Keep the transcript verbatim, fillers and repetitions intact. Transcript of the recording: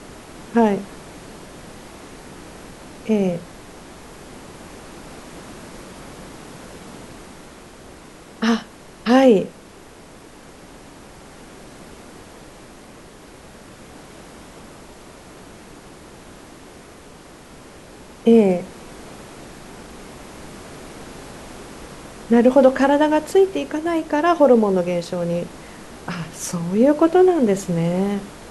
はい。ええ。あ、はい。ええ。なるほど、体がついていかないからホルモンの減少に。あ、そういうことなんですね。